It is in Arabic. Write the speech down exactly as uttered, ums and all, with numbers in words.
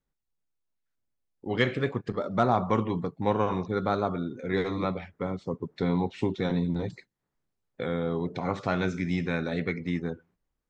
وغير كده كنت ب- بلعب برضو، بتمرن وكده، بلعب الرياضة اللي أنا بحبها، فكنت مبسوط يعني هناك. آه، واتعرفت على ناس جديدة، لعيبة جديدة.